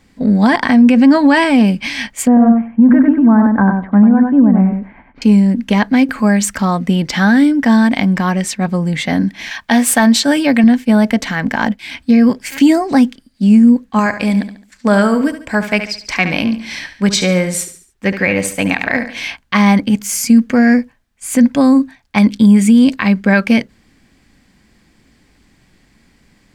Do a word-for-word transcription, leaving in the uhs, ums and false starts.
What? I'm giving away. So you could be one of twenty lucky winners to get my course called The Time God and Goddess Revolution. Essentially, you're going to feel like a time god. You feel like you are in flow with perfect timing, which is the greatest thing ever. And it's super simple and easy. I broke it